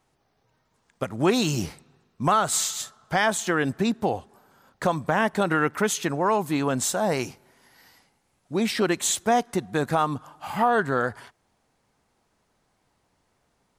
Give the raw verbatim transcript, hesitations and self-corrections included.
But we must, pastor and people, come back under a Christian worldview and say, we should expect it to become harder